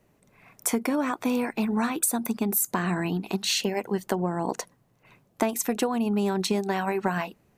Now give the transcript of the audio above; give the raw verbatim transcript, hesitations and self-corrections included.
to go out there and write something inspiring and share it with the world. Thanks for joining me on Jen Lowry Write.